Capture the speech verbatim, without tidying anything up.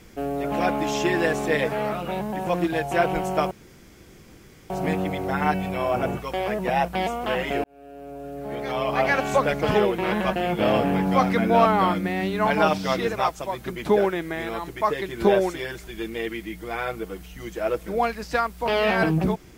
You cut the shit I said. You fucking Led Zeppelin stuff. It's making me mad, you know. I have to go for my gap and spray. You know, I got a fucking tune, with my fucking love. My fucking moron, man. You don't know shit about fucking tuning, man. You know, I'm fucking tuning. Seriously than maybe the gland of a huge elephant. You wanted to sound fucking out of tune.